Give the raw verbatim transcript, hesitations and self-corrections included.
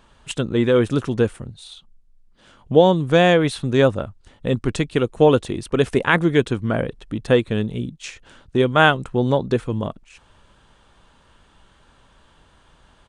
Unfortunately, there is little difference. One varies from the other in particular qualities, but if the aggregate of merit be taken in each, the amount will not differ much.